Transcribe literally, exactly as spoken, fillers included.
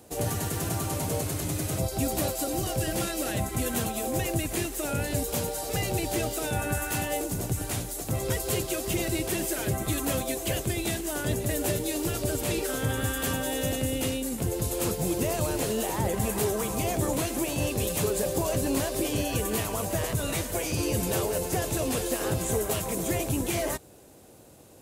You got some love in my life, you know you made me feel fine, made me feel fine. I think your kitty design, you know you kept me in line, and then you left us behind. Well, now I'm alive, you know it never was me, because I poisoned my pee, and now I'm finally free, and now I've got so much time, so I can drink and get high.